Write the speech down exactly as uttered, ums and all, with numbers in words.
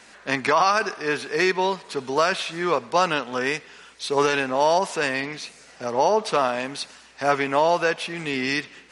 And God is able to bless you abundantly, so that in all things, at all times, having all that you need,